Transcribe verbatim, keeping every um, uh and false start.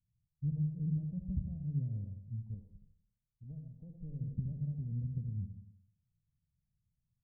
En la costa está a media hora en coche. Bueno, en coche, si vas rápido en veinte minutos.